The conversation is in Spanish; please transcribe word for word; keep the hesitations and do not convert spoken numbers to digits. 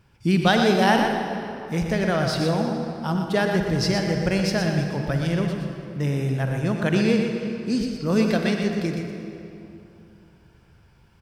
Y va a llegar esta grabación a un chat especial de prensa de mis compañeros de la región Caribe y lógicamente que